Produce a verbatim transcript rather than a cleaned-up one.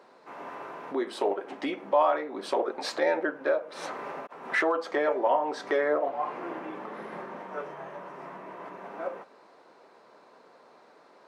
We've sold it in deep body, we've sold it in standard depths, short scale, long scale.